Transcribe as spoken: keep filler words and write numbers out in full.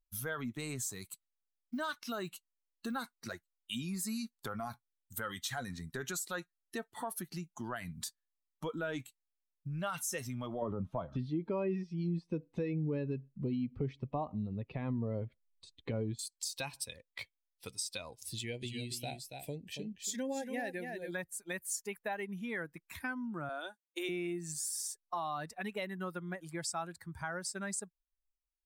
very basic. Not like, they're not like easy. They're not very challenging. They're just like, they're perfectly grand. But like, not setting my world on fire. Did you guys use the thing where the where you push the button and the camera goes static for the stealth? Did you ever, Did you use, ever that use that function? function? Do you know what? You know yeah, what? yeah. Let's let's stick that in here. The camera is odd, and again, another Metal Gear Solid comparison, I suppose.